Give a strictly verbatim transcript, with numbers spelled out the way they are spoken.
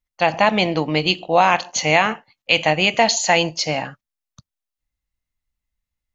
tratamendu medikua hartzea eta dietaz zaintzea.